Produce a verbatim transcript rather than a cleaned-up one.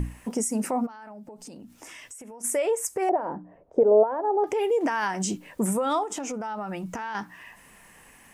que se informaram um pouquinho. Se você esperar que lá na maternidade vão te ajudar a amamentar,